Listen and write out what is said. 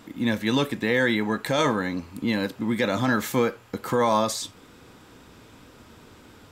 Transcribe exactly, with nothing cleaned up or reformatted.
you know, if you look at the area we're covering, you know, it's, we got a hundred foot across.